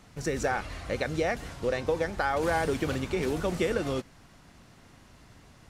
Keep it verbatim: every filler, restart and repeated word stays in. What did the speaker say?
Caesar hãy cảnh giác, tôi đang cố gắng tạo ra được cho mình những cái hiệu ứng khống chế là người